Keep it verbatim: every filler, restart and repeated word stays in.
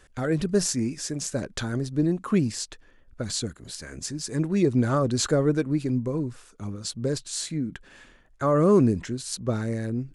Our intimacy since that time has been increased by circumstances, and we have now discovered that we can both of us best suit our own interests by an